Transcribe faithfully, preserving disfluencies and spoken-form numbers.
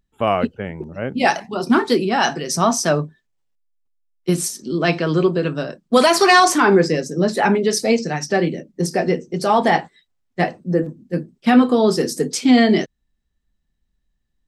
fog thing, right? Yeah. Well, it's not just, yeah, but it's also, it's like a little bit of a, well, that's what Alzheimer's is. Let's, I mean, just face it. I studied it. It's got, it's, it's all that, that the, the chemicals, it's the tin, it's